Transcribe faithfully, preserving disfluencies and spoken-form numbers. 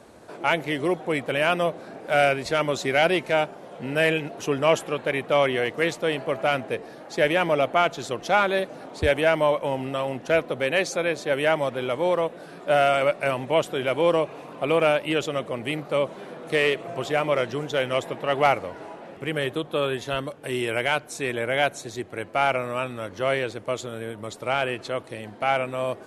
Anche il gruppo italiano eh, diciamo, si radica nel, sul nostro territorio e questo è importante. Se abbiamo la pace sociale, se abbiamo un, un certo benessere, se abbiamo del lavoro, eh, un posto di lavoro, allora io sono convinto che possiamo raggiungere il nostro traguardo. Prima di tutto diciamo, i ragazzi e le ragazze si preparano, hanno una gioia se possono dimostrare ciò che imparano